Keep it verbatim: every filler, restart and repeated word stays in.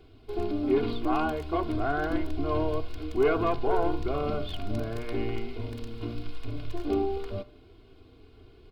It's like a banknote with a bogus name.